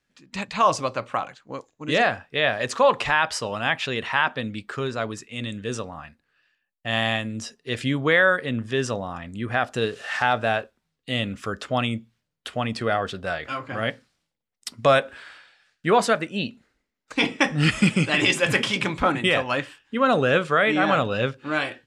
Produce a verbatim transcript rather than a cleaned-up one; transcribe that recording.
T- tell us about that product. What, what is yeah, it? Yeah, it's called Capsule. And actually it happened because I was in Invisalign. And if you wear Invisalign, you have to have that in for twenty, twenty-two hours a day, okay. right? But you also have to eat. that is, that's a key component yeah. to life. You want to live, right? Yeah. I want to live. Right.